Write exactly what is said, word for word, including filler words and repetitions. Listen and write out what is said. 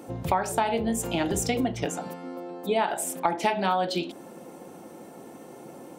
farsightedness and astigmatism. Yes, our technology